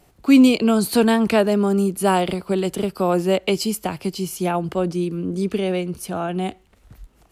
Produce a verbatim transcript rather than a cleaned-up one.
Quindi non sto neanche a demonizzare quelle tre cose e ci sta che ci sia un po' di, di prevenzione.